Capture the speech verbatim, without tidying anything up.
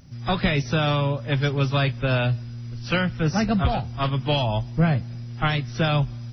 Okay, so if it was like the surface like a ball. Of, a, of a ball. Right. All right, so